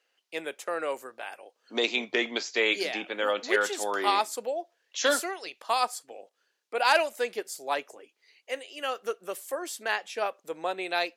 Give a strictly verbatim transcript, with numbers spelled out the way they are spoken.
in the turnover battle. Making big mistakes yeah, deep in their own territory. Which is possible. Sure. It's certainly possible. But I don't think it's likely. And, you know, the, the first matchup, the Monday night